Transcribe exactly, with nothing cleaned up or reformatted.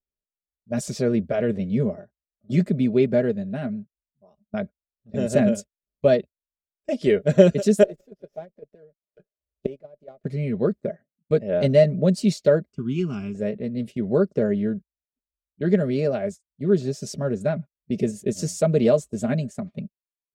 necessarily better than you are. You could be way better than them. Well, not in a sense, but thank you. it's just it's just the fact that they're they got the opportunity to work there. But yeah. and then once you start to realize that, and if you work there, you're you're gonna realize you were just as smart as them because it's just somebody else designing something.